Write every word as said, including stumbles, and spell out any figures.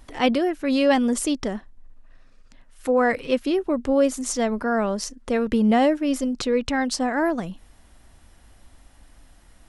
I do it for you and Lisita. For if you were boys instead of girls, there would be no reason to return so early.